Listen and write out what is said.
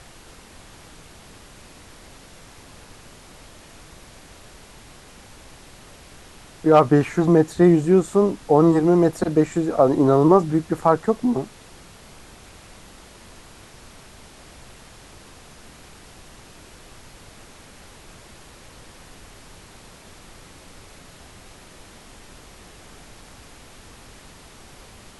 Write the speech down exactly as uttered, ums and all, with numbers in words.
Ya beş yüz metre yüzüyorsun, on yirmi metre beş yüz, yani inanılmaz büyük bir fark yok mu?